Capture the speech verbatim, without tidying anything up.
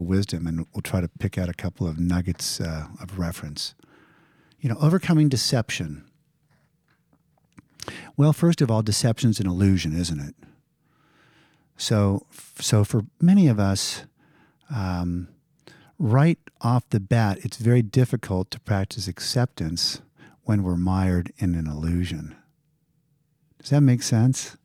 wisdom, and we'll try to pick out a couple of nuggets uh, of reference. You know, overcoming deception. Well, first of all, deception's an illusion, isn't it? So, so for many of us, um, right off the bat, it's very difficult to practice acceptance when we're mired in an illusion. Does that make sense?